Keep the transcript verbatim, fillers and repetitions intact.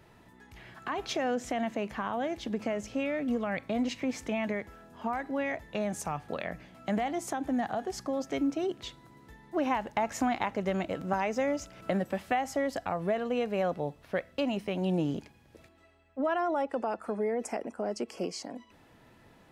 I chose Santa Fe College because here you learn industry standard hardware and software, and that is something that other schools didn't teach. We have excellent academic advisors, and the professors are readily available for anything you need. What I like about career technical education